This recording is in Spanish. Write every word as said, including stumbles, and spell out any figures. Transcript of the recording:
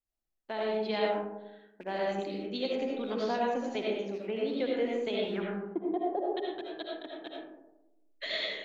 Ay, ya, para decirle, di, es que tú no sabes hacer eso, ven y yo te enseño.